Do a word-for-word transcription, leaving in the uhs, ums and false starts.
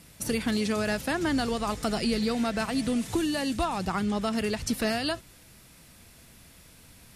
تصريحا لجوهر اف ام أن الوضع القضائي اليوم بعيد كل البعد عن مظاهر الاحتفال